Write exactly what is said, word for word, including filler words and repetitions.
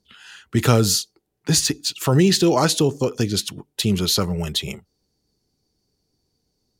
because this for me still I still th- think this team's a seven win team.